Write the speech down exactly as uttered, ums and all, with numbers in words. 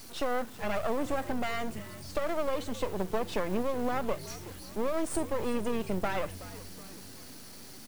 Butcher, and I always recommend start a relationship with a butcher. You will love it. Really super easy. You can buy it.